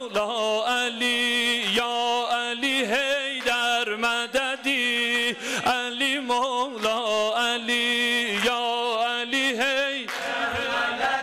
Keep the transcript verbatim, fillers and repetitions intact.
یا علی یا علی حیدر مددی علی مولا علی یا علی حیدر